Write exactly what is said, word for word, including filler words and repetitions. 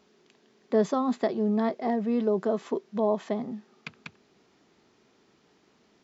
the songs that unite every local football fan